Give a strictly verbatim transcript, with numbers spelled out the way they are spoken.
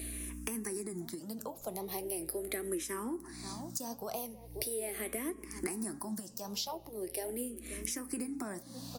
Em và gia đình chuyển đến Úc vào năm hai không một sáu. Cha của em, Pierre Haddad, đã nhận công việc chăm sóc người cao niên sau khi đến Perth.